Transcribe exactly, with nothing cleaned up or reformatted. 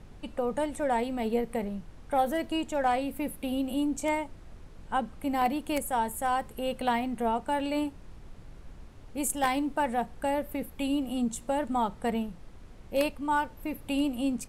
Total चौड़ाई major करें। Trouser की चौड़ाई पंद्रह इंच है। अब किनारी के साथ साथ एक लाइन ड्रॉ कर लें। इस लाइन पर रखकर पंद्रह इंच पर मार्क करें। एक मार्क पंद्रह इंच